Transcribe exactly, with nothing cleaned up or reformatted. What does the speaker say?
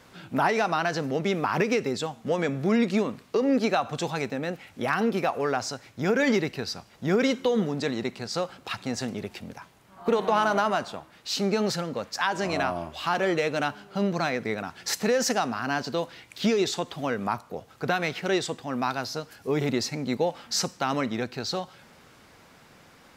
나이가 많아지면 몸이 마르게 되죠. 몸에 물기운, 음기가 부족하게 되면 양기가 올라서 열을 일으켜서 열이 또 문제를 일으켜서 파킨슨을 일으킵니다. 그리고 또 하나 남았죠. 신경 쓰는 것, 짜증이나 아. 화를 내거나 흥분하게 되거나 스트레스가 많아져도 기의 소통을 막고 그다음에 혈의 소통을 막아서 어혈이 생기고 습담을 일으켜서